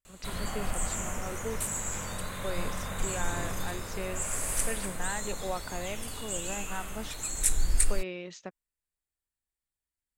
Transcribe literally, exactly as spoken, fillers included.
muchas veces accionan al bus, pues y a- al ser personal o académico, ¿verdad? En ambas, pues